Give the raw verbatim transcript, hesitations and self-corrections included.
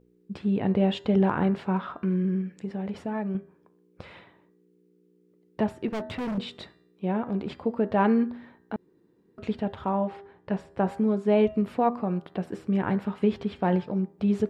die an der Stelle einfach, wie soll ich sagen, das übertüncht. Ja? Und ich gucke dann wirklich darauf, dass das nur selten vorkommt. Das ist mir einfach wichtig, weil ich um diese